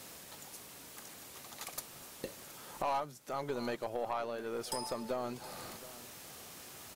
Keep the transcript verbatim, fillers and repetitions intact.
Oh, I'm, I'm going to make a whole highlight of this once I'm done.